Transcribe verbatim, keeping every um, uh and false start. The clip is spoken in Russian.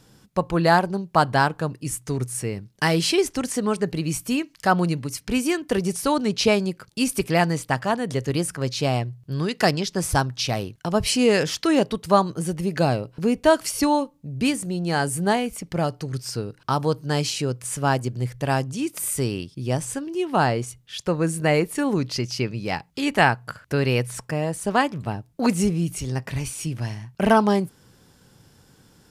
популярным подарком из Турции. А еще из Турции можно привезти кому-нибудь в презент традиционный чайник и стеклянные стаканы для турецкого чая. Ну и, конечно, сам чай. А вообще, что я тут вам задвигаю? Вы и так все без меня знаете про Турцию. А вот насчет свадебных традиций я сомневаюсь, что вы знаете лучше, чем я. Итак, турецкая свадьба удивительно красивая, романтичная.